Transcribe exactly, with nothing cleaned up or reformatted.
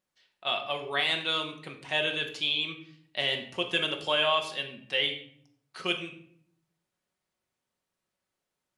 a, a random competitive team and put them in the playoffs, and they couldn't